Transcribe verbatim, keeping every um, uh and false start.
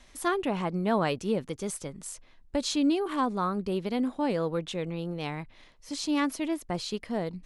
Sandra had no idea of the distance, but she knew how long David and Hoyle were journeying there, so she answered as best she could.